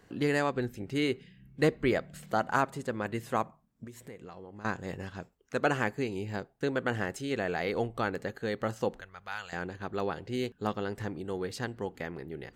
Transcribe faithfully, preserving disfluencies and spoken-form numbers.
เรียกได้ว่าเป็นสิ่งที่ได้เปรียบสตาร์ทอัพที่จะมา disrupt business เรามากๆเลยนะครับแต่ปัญหาคืออย่างนี้ครับซึ่งเป็นปัญหาที่หลายๆองค์กรอาจจะเคยประสบกันมาบ้างแล้วนะครับระหว่างที่เรากำลังทำ innovation program กันอยู่เนี่ย